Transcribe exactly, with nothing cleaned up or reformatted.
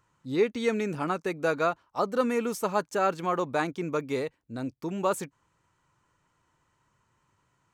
ಎ.ಟಿ.ಎಂ.ನಿಂದ್ ಹಣ ತೆಗ್ದಾಗ ಅದ್ರ ಮೇಲೂ ಸಹ ಚಾರ್ಜ್ ಮಾಡೋ ಬ್ಯಾಂಕಿನ್ ಬಗ್ಗೆ ನಂಗ್ ತುಂಬಾ ಸಿಟ್.